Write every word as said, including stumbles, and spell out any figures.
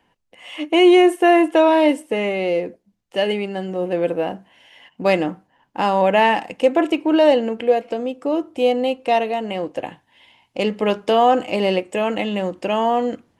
Ella está, estaba este, adivinando de verdad. Bueno, ahora, ¿qué partícula del núcleo atómico tiene carga neutra? ¿El protón, el electrón, el neutrón